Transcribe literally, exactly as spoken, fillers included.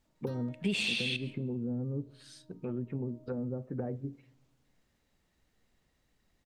Mano, então nos Vixe. últimos anos, nos últimos anos a cidade